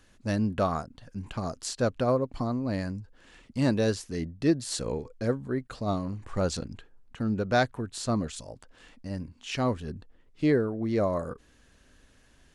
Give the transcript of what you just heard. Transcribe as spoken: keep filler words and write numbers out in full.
Then Dot and Tot stepped out upon land, and as they did so every clown present turned a backward somersault and shouted, "Here we are!"